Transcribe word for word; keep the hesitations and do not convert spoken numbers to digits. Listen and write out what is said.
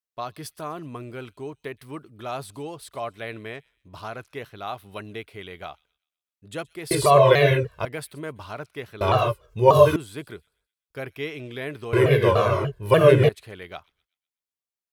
پاکستان منگل کو ٹیٹووڈ، Glasgow, Scot land میں بھارت کے خلاف ون ڈے کھیلے گا، جبکہ اسکاٹ لینڈ اگست میں بھارت کے خلاف مؤخر الذکر کرکے انگلینڈ دورے کے دوران ون ڈے میچ کھیلے گا۔